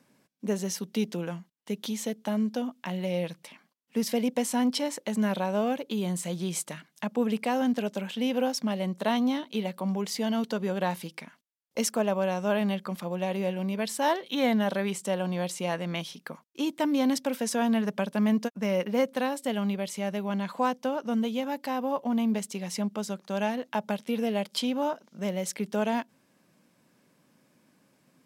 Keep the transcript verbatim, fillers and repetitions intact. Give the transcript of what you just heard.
Desde su título, Te quise tanto al leerte. Luis Felipe Sánchez es narrador y ensayista. Ha publicado, entre otros libros, Malentraña y La convulsión autobiográfica. Es colaborador en el Confabulario del Universal y en la revista de la Universidad de México. Y también es profesor en el Departamento de Letras de la Universidad de Guanajuato, donde lleva a cabo una investigación postdoctoral a partir del archivo de la escritora